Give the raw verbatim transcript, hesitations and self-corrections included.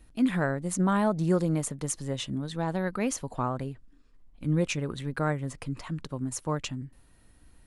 In her, this mild yieldingness of disposition was rather a graceful quality. In Richard it was regarded as a contemptible misfortune.